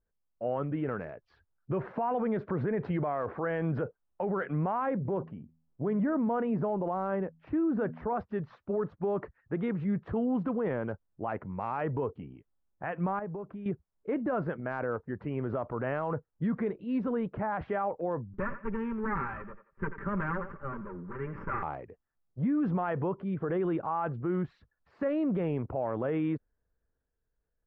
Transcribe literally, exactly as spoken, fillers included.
on the internet. The following is presented to you by our friends over at MyBookie. When your money's on the line, choose a trusted sports book that gives you tools to win like MyBookie. At MyBookie, it doesn't matter if your team is up or down. You can easily cash out or bet the game live to come out on the winning side. Use MyBookie for daily odds boosts, same game parlays,